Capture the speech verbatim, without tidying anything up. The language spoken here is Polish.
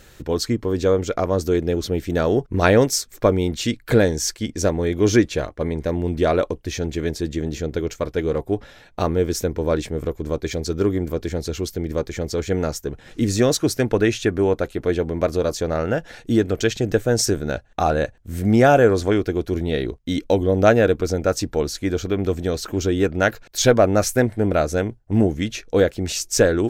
Polski i powiedziałem, że awans do jednej ósmej finału, mając w pamięci klęski za mojego życia. Pamiętam mundiale od tysiąc dziewięćset dziewięćdziesiątego czwartego roku, a my występowaliśmy w roku dwa tysiące drugim, dwa tysiące szóstym i dwa tysiące osiemnastym. I w związku z tym podejście było takie, powiedziałbym, bardzo racjonalne i jednocześnie defensywne. Ale w miarę rozwoju tego turnieju i oglądania reprezentacji polskiej doszedłem do wniosku, że jednak trzeba następnym razem mówić o jakimś celu